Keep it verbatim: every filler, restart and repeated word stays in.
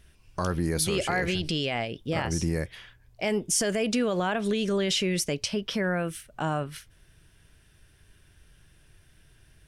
R V Association. The R V D A, yes. R V D A. And so they do a lot of legal issues. They take care of, of